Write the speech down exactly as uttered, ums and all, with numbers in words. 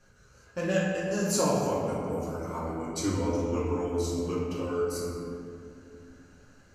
And then, and then it's all fucked up over in Hollywood too, all the liberals and libtards and